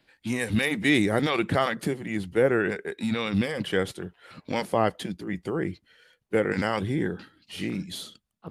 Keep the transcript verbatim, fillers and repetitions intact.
Yeah, maybe. I know the connectivity is better, you know, in Manchester, one five two three three, better than out here. Jeez.